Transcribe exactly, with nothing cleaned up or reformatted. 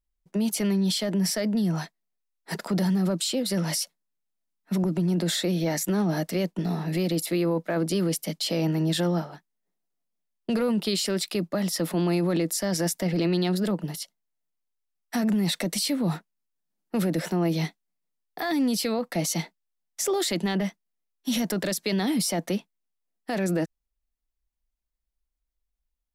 Митина нещадно соднила. Откуда она вообще взялась? В глубине души я знала ответ, но верить в его правдивость отчаянно не желала. Громкие щелчки пальцев у моего лица заставили меня вздрогнуть. «Агнешка, ты чего?» — выдохнула я. «А, ничего, Кася. Слушать надо. Я тут распинаюсь, а ты?» Разда...